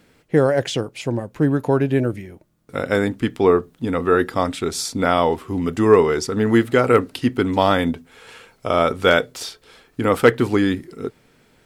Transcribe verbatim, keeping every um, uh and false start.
Here are excerpts from our pre-recorded interview. I think people are, you know, very conscious now of who Maduro is. I mean, we've got to keep in mind uh, that, you know, effectively uh,